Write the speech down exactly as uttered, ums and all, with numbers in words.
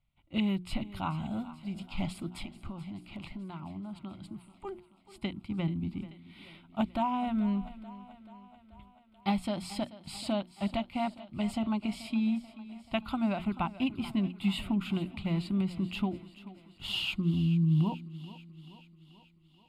øh, til at græde, fordi de kastede ting på hende og kaldte hende navne og sådan noget. Sådan fuldstændig vanvittigt. Og der, øhm, altså, så, så der kan, altså, man kan sige, der kom jeg i hvert fald bare ind i sådan en dysfunktionel klasse med sådan to små